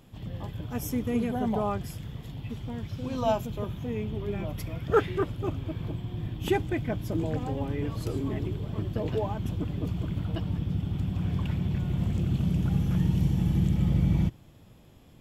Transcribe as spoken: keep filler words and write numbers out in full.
I see they have the dogs. We left her. We left her. She'll pick up some old boys soon anyway. So what?